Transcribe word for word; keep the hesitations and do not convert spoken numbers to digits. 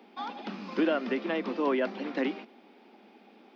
普段できないことをやってみたり